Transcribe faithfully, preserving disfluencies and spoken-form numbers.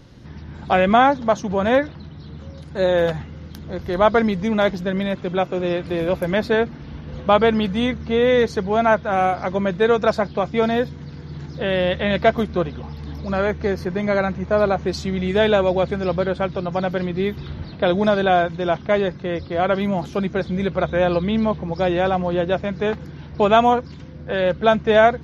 Además, va a suponer eh, que va a permitir, una vez que se termine este plazo de, de doce meses, va a permitir que se puedan a, a, acometer otras actuaciones eh, en el casco histórico. Una vez que se tenga garantizada la accesibilidad y la evacuación de los barrios altos, nos van a permitir que algunas de, la, de las calles que, que ahora mismo son imprescindibles para acceder a los mismos, como calle Álamo y adyacentes, podamos eh, plantear